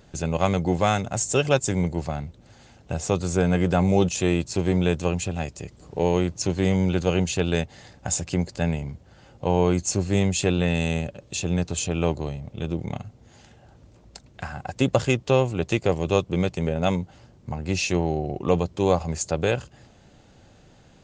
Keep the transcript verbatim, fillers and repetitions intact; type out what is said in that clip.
זה נורא מגוון, אז צריך להציג מגוון. לעשות איזה, נגיד, עמוד שעיצובים לדברים של הייטק, או עיצובים לדברים של עסקים קטנים, או עיצובים של, של נטו של לוגויים, לדוגמה. הטיפ הכי טוב לתיק עבודות, באמת, אם בן אדם מרגיש שהוא לא בטוח, מסתבך,